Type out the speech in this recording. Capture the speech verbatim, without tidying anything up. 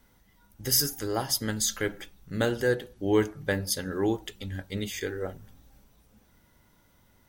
This is the last manuscript Mildred Worth Benson wrote in her initial run.